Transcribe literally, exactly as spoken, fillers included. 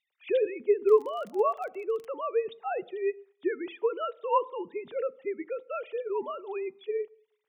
શહેરી કેન્દ્રોમાં ગુવાહાટીનો સમાવેશ થાય છે, જે વિશ્વના સો સૌથી ઝડપથી વિકસતા શહેરોમાંનું એક છે.